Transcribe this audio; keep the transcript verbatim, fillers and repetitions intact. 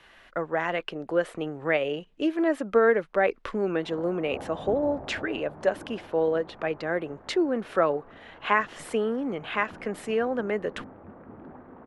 erratic and glistening ray, even as a bird of bright plumage illuminates a whole tree of dusky foliage by darting to and fro, half seen and half concealed amid the